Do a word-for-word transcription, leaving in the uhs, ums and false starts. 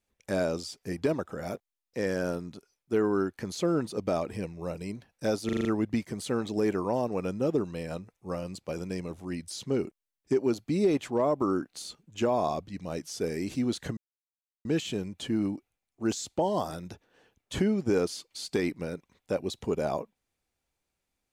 as a Democrat, and there were concerns about him running, as there would be concerns later on when another man runs by the name of Reed Smoot. It was B H Roberts' job, you might say. He was commissioned to respond to this statement that was put out